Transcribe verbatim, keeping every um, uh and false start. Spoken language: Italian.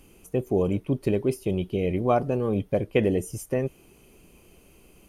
fuori tutte le questioni che riguardano il perché dell'esistenza